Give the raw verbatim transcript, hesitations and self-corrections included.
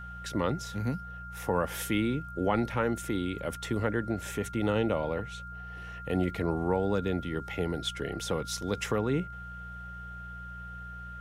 six months mm-hmm. for a fee, one-time fee of two hundred fifty-nine dollars, and you can roll it into your payment stream. So it's literally